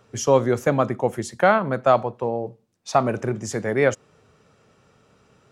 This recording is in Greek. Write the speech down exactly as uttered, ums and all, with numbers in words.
επεισόδιο θεματικό φυσικά, μετά από το summer trip της εταιρείας.